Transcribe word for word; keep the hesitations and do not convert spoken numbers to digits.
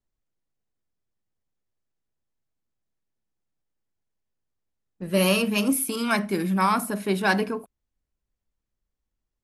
Vem, vem sim, Matheus. Nossa, a feijoada que eu